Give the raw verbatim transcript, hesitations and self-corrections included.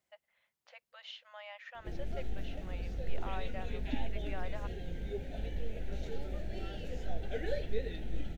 tek başıma, yani şu an mesela tek başımayım. Bir ailem yok, çekirdek bir aile.